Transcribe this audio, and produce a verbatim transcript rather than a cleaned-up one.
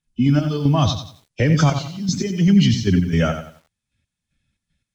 İnanılmaz. Hem karşı cinslerin hem cinslerimde ya.